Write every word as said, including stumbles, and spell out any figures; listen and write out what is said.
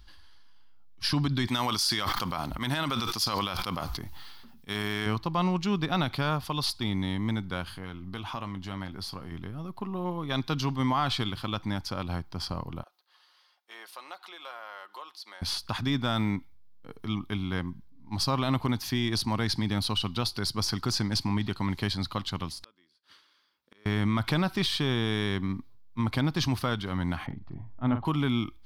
شو بده يتناول السياق تبعنا. من هنا بدأت التساؤلات تبعتي. إيه وطبعا وجودي أنا كفلسطيني من الداخل بالحرم الجامعي الإسرائيلي هذا كله يعني تجربة معاشة اللي خلتني أتساءل هاي التساؤلات. إيه فالنقل لجولدسميث تحديدا المسار اللي أنا كنت فيه اسمه ريس ميديا اند سوشيال جاستس، بس القسم اسمه ميديا كوميونيكيشنز كولتشرال ستاديز. ما كانتش ما كانتش مفاجأة من ناحيتي. أنا كل ال